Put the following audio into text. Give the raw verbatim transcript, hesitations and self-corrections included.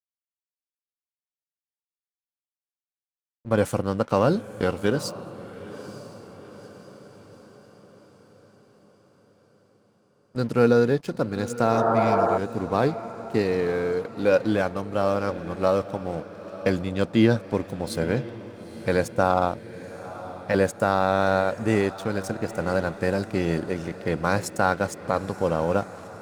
María Fernanda Cabal, ¿te refieres? Dentro de la derecha también está Miguel Uribe Turbay, que le, le han nombrado en algunos lados como el niño tía por cómo se ve. Él está, él está, de hecho, él es el que está en la delantera, el que, el que más está gastando por ahora